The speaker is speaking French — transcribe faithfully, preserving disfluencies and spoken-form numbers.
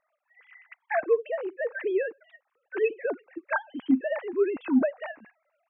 Avocat et patriote, Ricoeur Coupin participe à la Révolution, madame.